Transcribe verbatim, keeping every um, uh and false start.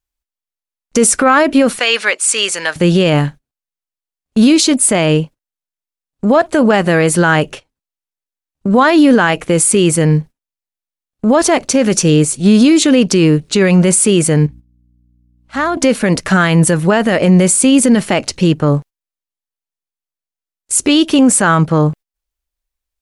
Describe your favorite season of the year. You should say what the weather is like, why you like this season, what activities you usually do during this season, how different kinds of weather in this season affect people. Speaking sample.